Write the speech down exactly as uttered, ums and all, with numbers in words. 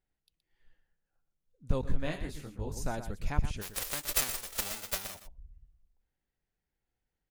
Though commanders from both sides were captured, the French castle won the battle.